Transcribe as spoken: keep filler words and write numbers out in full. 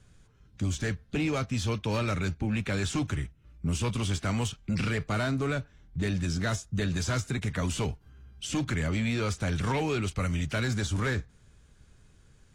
que usted privatizó toda la red pública de Sucre. Nosotros estamos reparándola del desgaste, del desastre que causó. Sucre ha vivido hasta el robo de los paramilitares de su red.